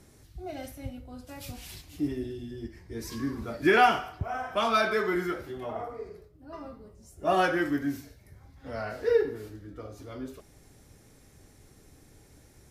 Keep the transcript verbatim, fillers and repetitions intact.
Mais laissez les constats. Yes, Gérard, pas va te goûter. Pas va te goûter. Ouais, c'est la même histoire.